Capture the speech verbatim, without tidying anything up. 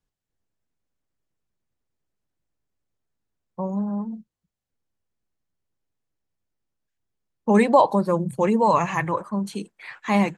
Ồ, phố đi bộ có giống phố đi bộ ở Hà Nội không chị? Hay là